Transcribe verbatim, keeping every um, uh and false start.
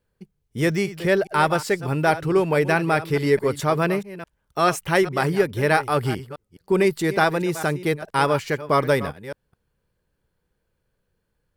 यदि खेल आवश्यकभन्दा ठुलो मैदानमा खेलिएको छ भने अस्थायी बाह्य घेराअघि कुनै चेतावनी सङ्केत आवश्यक पर्दैन।